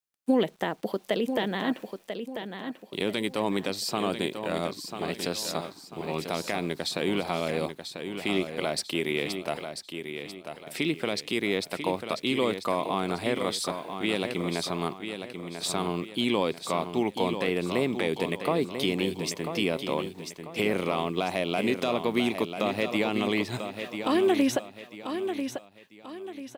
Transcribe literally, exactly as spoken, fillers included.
Mulle tämä puhutteli tänään. Puhutteli tänään. Ja jotenkin tuohon, mitä sä sanoit, niin äh, mä itse asiassa mulla oli täällä kännykässä ylhäällä jo Filippiläiskirjeistä. Filippiläiskirjeistä kohta iloitkaa aina Herrassa. Vieläkin minä sanon, sanon iloitkaa, tulkoon teidän lempeytenne kaikkien ihmisten tietoon. Herra on lähellä. Nyt alkoi vilkuttaa heti Anna-Liisa. Anna-Liisa, Anna-Liisa, Anna-Liisa.